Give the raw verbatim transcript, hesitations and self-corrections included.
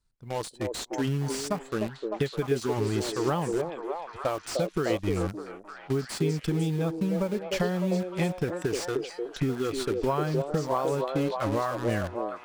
the most extreme suffering, if it is only surrounded, without separating it, would seem to me nothing but a charming antithesis to the sublime frivolity of our merit.